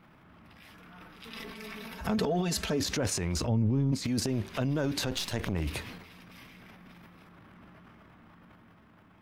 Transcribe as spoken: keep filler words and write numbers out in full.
And always place dressings on wounds using a no-touch technique.